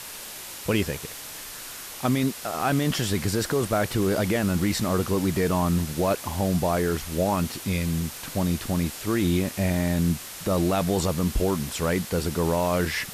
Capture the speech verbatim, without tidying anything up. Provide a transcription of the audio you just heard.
What do you think here? I mean, I'm interested because this goes back to, again, a recent article that we did on what home buyers want in twenty twenty-three and the levels of importance, right? Does a garage